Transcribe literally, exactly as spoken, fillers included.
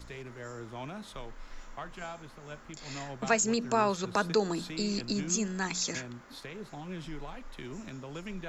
Возьми паузу, подумай и иди нахер.